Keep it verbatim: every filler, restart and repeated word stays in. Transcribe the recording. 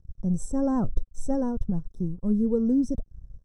Then sell out, sell out, Marquis, or you will lose it